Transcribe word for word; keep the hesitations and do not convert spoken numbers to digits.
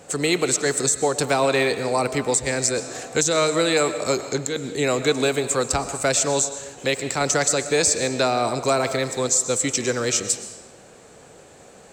for me, but it's great for the sport to validate it in a lot of people's hands that there's a really a, a, a good, you know, good living for top professionals making contracts like this, and uh, I'm glad I can influence the future generations.